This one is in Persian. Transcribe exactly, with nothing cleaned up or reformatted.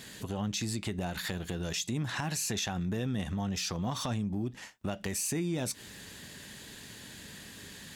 آن چیزی که در خرقه داشتیم هر سه شنبه مهمان شما خواهیم بود و قصه ای از